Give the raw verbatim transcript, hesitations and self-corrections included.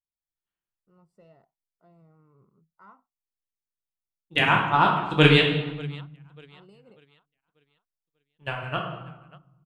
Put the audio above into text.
No sé, em, A, Ya, ah, súper bien, súper bien, súper bien, súper alegre. bien, súper bien. No, no, no.